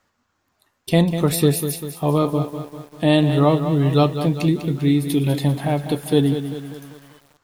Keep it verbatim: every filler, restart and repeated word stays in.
Ken persists, however, and Rob reluctantly agrees to let him have the filly.